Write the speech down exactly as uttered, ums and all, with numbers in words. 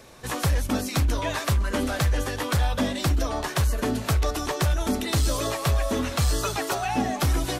Despacito, firma las paredes de tu laberinto, hacer de tu cuerpo todo un manuscrito. Quiero que